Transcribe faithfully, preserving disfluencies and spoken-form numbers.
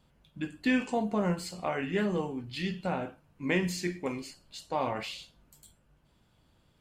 The two components are yellow G-type main sequence stars.